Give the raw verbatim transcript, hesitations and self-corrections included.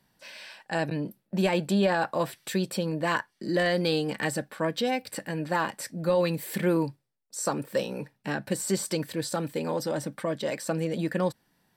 Um, the idea of treating that learning as a project and that going through something, uh, persisting through something also as a project, something that you can also